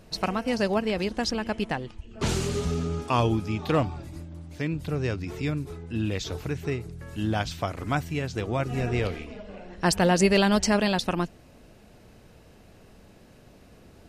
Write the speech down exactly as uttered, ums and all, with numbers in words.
Las farmacias de guardia abiertas en la capital. Auditrom, centro de audición, les ofrece las farmacias de guardia de hoy. Hasta las diez de la noche abren las farmacias.